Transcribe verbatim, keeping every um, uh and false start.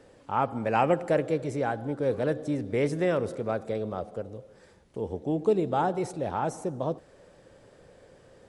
आप मिलावट करके किसी आदमी को एक गलत चीज़ बेच दें और उसके बाद कहेंगे माफ़ कर दो। तो हुकूकुल इबाद इस लिहाज से बहुत